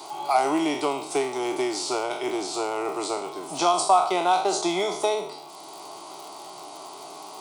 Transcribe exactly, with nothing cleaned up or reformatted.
I really don't think it is uh, it is uh, representative. John Spacchianakis, do you think